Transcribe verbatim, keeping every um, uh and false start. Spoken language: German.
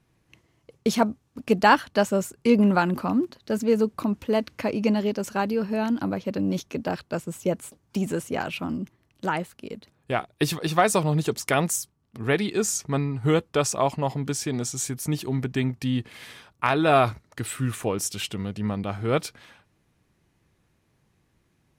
Ich habe gedacht, dass es irgendwann kommt, dass wir so komplett K I-generiertes Radio hören, aber ich hätte nicht gedacht, dass es jetzt dieses Jahr schon live geht. Ja, ich, ich weiß auch noch nicht, ob es ganz ready ist. Man hört das auch noch ein bisschen. Es ist jetzt nicht unbedingt die allergefühlvollste Stimme, die man da hört.